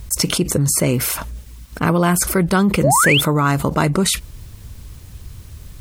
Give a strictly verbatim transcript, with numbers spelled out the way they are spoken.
to keep them safe. I will ask for Duncan's safe arrival by bush